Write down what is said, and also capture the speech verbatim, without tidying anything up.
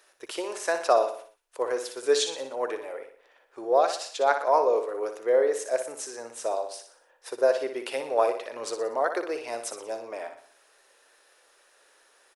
The king sent off for his physician in ordinary, who washed Jack all over with various essences and salves, so that he became white and was a remarkably handsome young man.